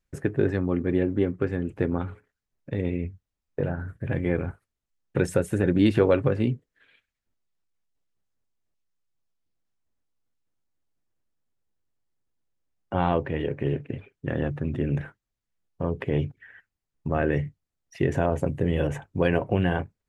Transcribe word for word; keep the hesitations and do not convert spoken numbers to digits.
Es que te desenvolverías bien pues en el tema eh, de la, de la guerra. ¿Prestaste servicio o algo así? Ah, ok, ok, ok. Ya, ya te entiendo. Ok, vale. Sí, esa bastante miedosa. Bueno, una.